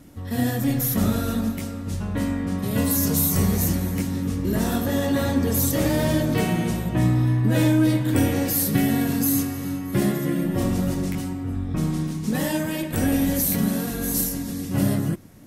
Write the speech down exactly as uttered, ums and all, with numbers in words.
Having fun, it's the season, love and understanding. Merry Christmas, everyone. Merry Christmas, everyone.